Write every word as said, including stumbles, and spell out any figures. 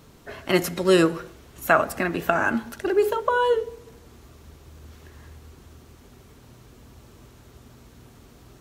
And it's blue, so it's gonna be fun. It's gonna be so fun.